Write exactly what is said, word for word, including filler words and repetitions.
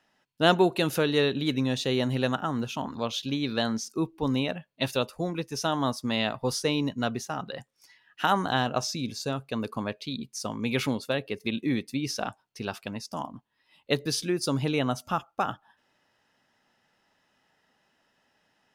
Den här boken följer Lidingö-tjejen Helena Andersson, vars liv vänds upp och ner efter att hon blir tillsammans med Hossein Nabizadeh. Han är asylsökande konvertit som Migrationsverket vill utvisa till Afghanistan. Ett beslut som Helenas pappa